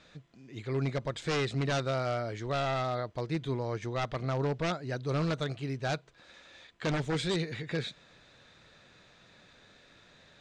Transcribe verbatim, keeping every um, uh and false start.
i que l'únic que pots fer és mirar de jugar pel títol o jugar per anar a Europa, ja et dona una tranquil·litat que no fos... Que